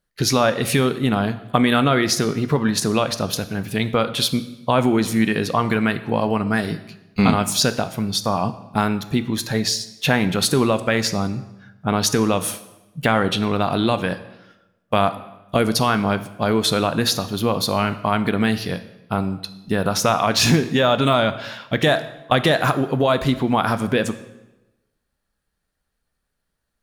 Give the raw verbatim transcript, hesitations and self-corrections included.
Because like, if you're, you know, I mean, I know he still, he probably still likes dubstep and everything, but just, I've always viewed it as I'm going to make what I want to make. Mm. And I've said that from the start, and people's tastes change. I still love bassline and I still love garage and all of that. I love it. But over time, I've, I also like this stuff as well. So I'm, I'm going to make it. And yeah, that's that. I just, yeah, I don't know. I get, I get why people might have a bit of a